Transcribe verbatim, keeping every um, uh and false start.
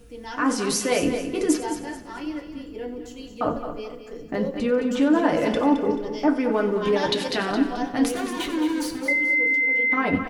As you say, it is... Oh, and during July and August, everyone will be out of town, and some choose time.